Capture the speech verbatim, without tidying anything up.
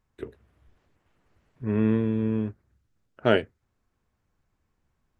うーん。はい。